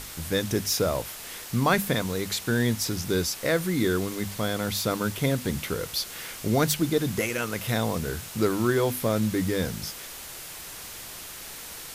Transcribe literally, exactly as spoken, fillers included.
event itself. My family experiences this every year when we plan our summer camping trips. Once we get a date on the calendar, the real fun begins.